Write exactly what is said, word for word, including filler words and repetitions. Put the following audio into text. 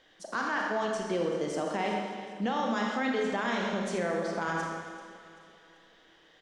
I'm not going to deal with this, okay? No, my friend is dying, Quintero responds.